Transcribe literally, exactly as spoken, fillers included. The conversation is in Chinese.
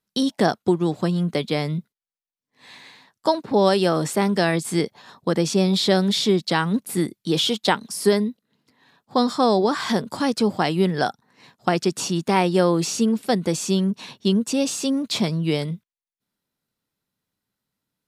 一个步入婚姻的人。公婆有三个儿子，我的先生是长子，也是长孙。婚后我很快就怀孕了，怀着期待又兴奋的心迎接新成员。